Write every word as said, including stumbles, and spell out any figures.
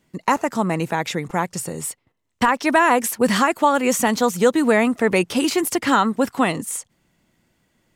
and ethical manufacturing practices. Pack your bags with high-quality essentials you'll be wearing for vacations to come with Quince.